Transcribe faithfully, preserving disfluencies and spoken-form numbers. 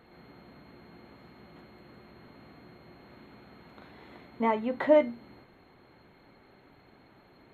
Now you could